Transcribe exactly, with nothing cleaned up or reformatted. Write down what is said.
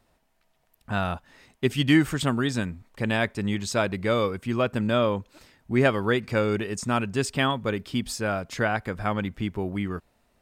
Uh, if you do, for some reason, connect and you decide to go, if you let them know, we have a rate code. It's not a discount, but it keeps uh, track of how many people we refer.